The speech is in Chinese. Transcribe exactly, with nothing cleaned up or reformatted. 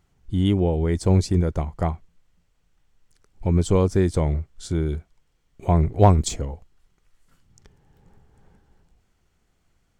以我为中心的祷告。我们说这种是妄妄求。